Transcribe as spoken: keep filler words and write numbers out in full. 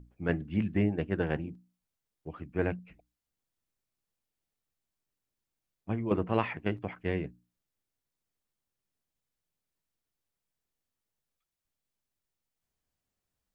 منديل بينا كده غريب، واخد بالك. ايوه ده طلع حكايته حكايه.